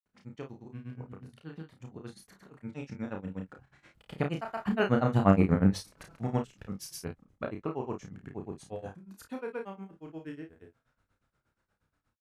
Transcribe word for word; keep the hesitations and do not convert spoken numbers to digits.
중적 부분, 뭐 스타트가 굉장히 중요하다 보니까 경기 딱 한 달 남은 상황이 그러면 스타트 부분 스트레스 많이 끌고 올 준비고 있습니다. 스캔백백 한번 돌고 되게